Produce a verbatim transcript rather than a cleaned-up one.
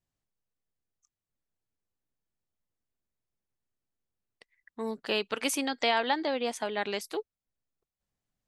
Ok, porque si no te hablan, deberías hablarles tú.